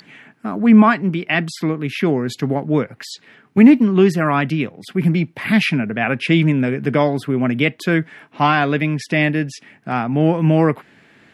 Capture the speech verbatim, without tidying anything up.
Uh, we mightn't be absolutely sure as to what works. We needn't lose our ideals. We can be passionate about achieving the, the goals we want to get to, higher living standards, uh, more, more